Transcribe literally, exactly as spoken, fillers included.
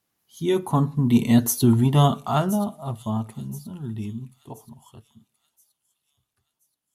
Hier konnten die Ärzte wider aller Erwartungen sein Leben doch noch retten.